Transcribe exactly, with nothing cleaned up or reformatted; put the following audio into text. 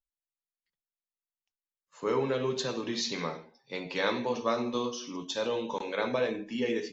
Fue una lucha durísima, en que ambos bandos lucharon con gran valentía y decisión.